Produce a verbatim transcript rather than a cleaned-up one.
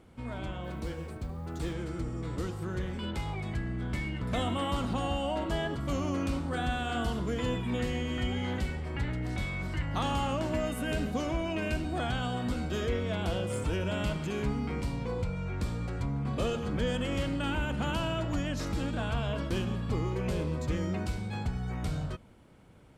Round with two or three. Come on home and fool around with me. I wasn't fooling around the day I said I do, but many a night I wish that I'd been fooling too.